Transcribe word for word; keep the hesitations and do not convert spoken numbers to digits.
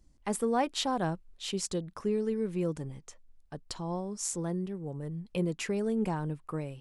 As the light shot up, she stood clearly revealed in it, a tall, slender woman in a trailing gown of gray.